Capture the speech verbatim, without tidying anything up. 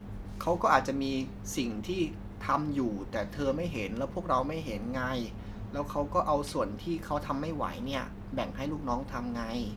เขาก็อาจจะมีสิ่งที่ทำอยู่แต่เธอไม่เห็นแล้วพวกเราไม่เห็นไงแล้วเขาก็เอาส่วนที่เขาทำไม่ไหวเนี่ยแบ่งให้ลูกน้องทำไง